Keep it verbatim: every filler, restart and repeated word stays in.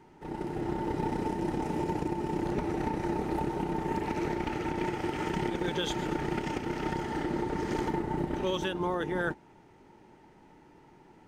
Maybe we'll just close in more here.